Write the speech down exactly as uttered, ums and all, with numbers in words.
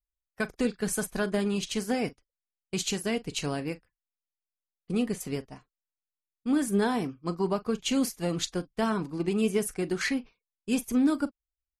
Как только сострадание исчезает, исчезает и человек. Книга Света. Мы знаем, мы глубоко чувствуем, что там, в глубине детской души, есть много